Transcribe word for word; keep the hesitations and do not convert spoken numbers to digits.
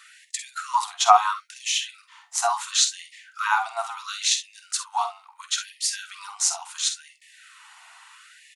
Because which I am pushing selfishly, I have another relation into one which I am serving unselfishly.